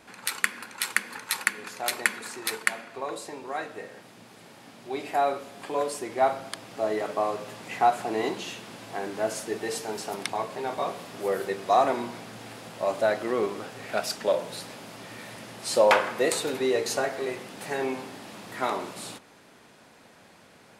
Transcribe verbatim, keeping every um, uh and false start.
You're starting to see the gap closing right there. We have closed the gap by about half an inch, and that's the distance I'm talking about, where the bottom of that groove has closed. So this will be exactly ten counts.